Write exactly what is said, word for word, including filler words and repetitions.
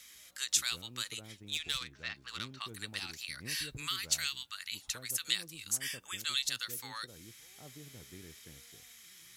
Good travel buddy. You know exactly what I'm talking about here. My travel buddy, Teresa Matthews. We've known each other for...